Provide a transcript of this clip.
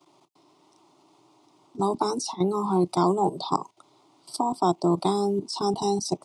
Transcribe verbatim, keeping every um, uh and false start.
老闆請我去九龍塘科發道間餐廳食飯